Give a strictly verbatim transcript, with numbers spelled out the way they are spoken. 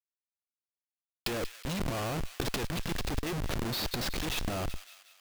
Der Bhima ist der wichtigste Nebenfluss des Krishna.